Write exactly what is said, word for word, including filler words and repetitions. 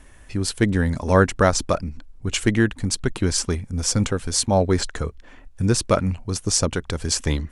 He was figuring a large brass button, which figured conspicuously in the center of his small waistcoat, and this button was the subject of his theme.